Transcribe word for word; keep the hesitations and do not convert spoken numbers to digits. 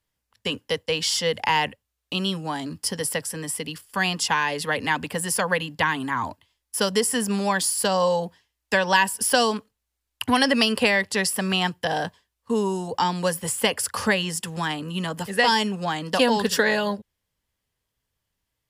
think that they should add anyone to the Sex and the City franchise right now because it's already dying out. So this is more so their last. So one of the main characters, Samantha, who um was the sex crazed one, you know, the is fun one, the Kim Cattrall.